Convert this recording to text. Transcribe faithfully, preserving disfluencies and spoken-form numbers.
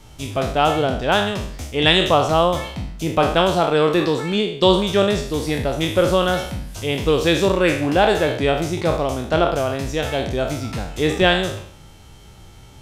impactadas durante el año. El año pasado impactamos alrededor de dos millones doscientas mil personas en procesos regulares de actividad física para aumentar la prevalencia de actividad física. Este año